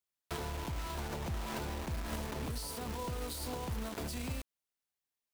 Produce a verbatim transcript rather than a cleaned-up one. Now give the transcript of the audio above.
Мы с тобой словно птицы.